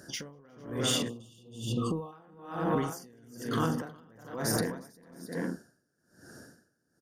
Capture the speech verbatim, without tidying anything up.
Astral Revelation, Hua resumes contact with Western.